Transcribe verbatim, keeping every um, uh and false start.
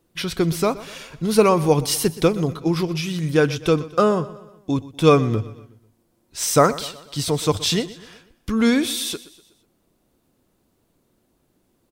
chose comme ça. Nous allons avoir dix-sept tomes. Donc aujourd'hui, il y a du tome un au tome cinq qui sont sortis. Plus